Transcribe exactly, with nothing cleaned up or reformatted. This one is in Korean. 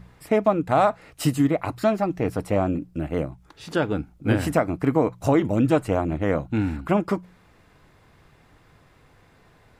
세 번 다 지지율이 앞선 상태에서 제안을 해요. 시작은. 네. 시작은. 그리고 거의 먼저 제안을 해요. 음. 그럼 그